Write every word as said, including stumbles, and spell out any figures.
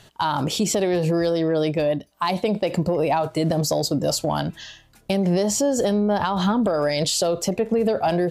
Um, he said it was really, really good. I think they completely outdid themselves with this one. And this is in the Alhambra range, so typically they're under